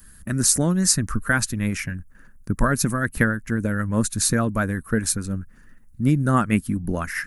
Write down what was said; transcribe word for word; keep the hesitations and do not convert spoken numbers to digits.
And the slowness and procrastination, the parts of our character that are most assailed by their criticism, need not make you blush.